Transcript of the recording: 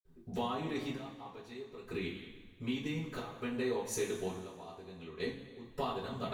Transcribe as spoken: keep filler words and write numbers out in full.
വായുരഹിത അപചയ പ്രക്രിയയിൽ methane, carbon dye oxide പോലുള്ള വാതകങ്ങളുടെ ഉത്പാദനം നടക്കും.